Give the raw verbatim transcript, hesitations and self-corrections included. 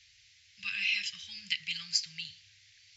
But I have a home that belongs to me.